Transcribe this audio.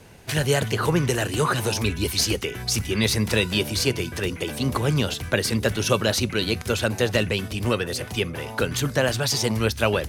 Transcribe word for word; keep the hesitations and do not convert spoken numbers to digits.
Muestra de Arte Joven de La Rioja dos mil diecisiete. Si tienes entre diecisiete y treinta y cinco años, presenta tus obras y proyectos antes del veintinueve de septiembre. Consulta las bases en nuestra web